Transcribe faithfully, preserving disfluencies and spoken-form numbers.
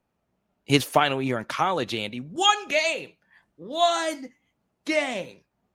his final year in college, Andy. One game. One game.